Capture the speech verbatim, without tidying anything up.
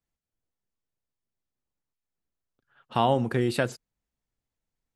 好，我们可以下次。